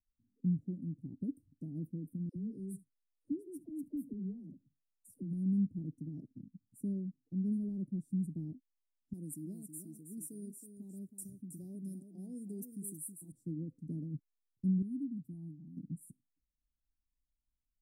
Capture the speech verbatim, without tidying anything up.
important topic that I've heard from you is who's responsible for what surrounding product development. So I'm getting a lot of questions about how does U X, user research, product development, all of those pieces actually work together, and where do we draw lines?